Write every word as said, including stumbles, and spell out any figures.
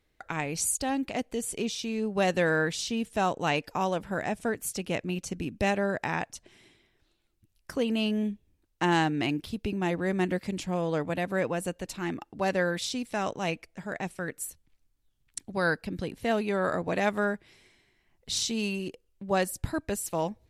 I stunk at this issue, whether she felt like all of her efforts to get me to be better at cleaning um, and keeping my room under control or whatever it was at the time, whether she felt like her efforts were complete failure or whatever, she was purposeful